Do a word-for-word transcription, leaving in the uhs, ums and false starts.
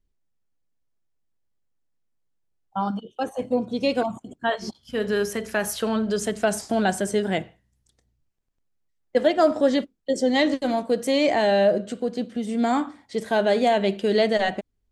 Alors, des fois, c'est compliqué quand c'est tragique de cette façon, de cette façon-là, ça c'est vrai. C'est vrai qu'en projet professionnel, de mon côté, euh, du côté plus humain, j'ai travaillé avec euh, l'aide à la personne.